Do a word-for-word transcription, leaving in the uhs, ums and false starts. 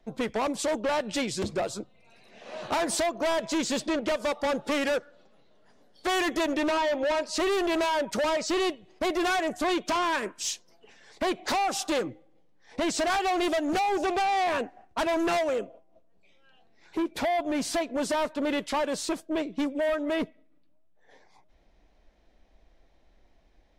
people. I'm so glad Jesus doesn't. I'm so glad Jesus didn't give up on Peter. Peter didn't deny him once. He didn't deny him twice. He didn't. He denied him three times. He cursed him. He said, I don't even know the man. I don't know him. He told me Satan was after me to try to sift me. He warned me.